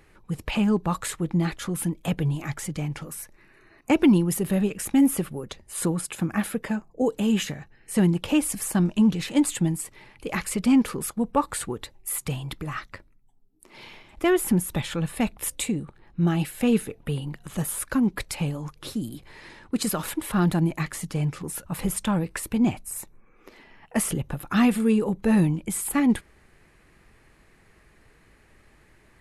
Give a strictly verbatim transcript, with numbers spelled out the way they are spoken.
with pale boxwood naturals and ebony accidentals. Ebony was a very expensive wood, sourced from Africa or Asia, so in the case of some English instruments, the accidentals were boxwood, stained black. There are some special effects too, my favourite being the skunk tail key, which is often found on the accidentals of historic spinets. A slip of ivory or bone is sandwiched